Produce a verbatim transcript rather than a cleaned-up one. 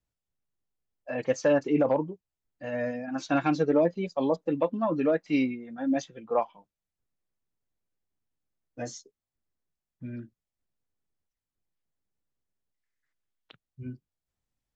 آه، كانت سنه تقيله برضو. آه، انا في سنه خمسه دلوقتي، خلصت البطنه ودلوقتي ماشي في الجراحه. بس. مم. مم.